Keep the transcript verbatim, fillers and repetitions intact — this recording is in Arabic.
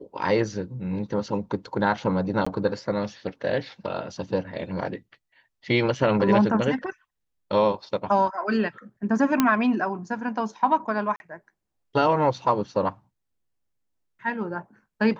وعايز إن أنت مثلا ممكن تكوني عارفة مدينة أو كده لسه أنا ما سافرتهاش فسافرها يعني ما عليك. في مثلا الله، مدينة في انت دماغك؟ مسافر؟ أه بصراحة. اه هقول لك. انت مسافر مع مين الاول؟ مسافر انت واصحابك ولا لوحدك؟ لا أنا وأصحابي بصراحة. حلو ده. طيب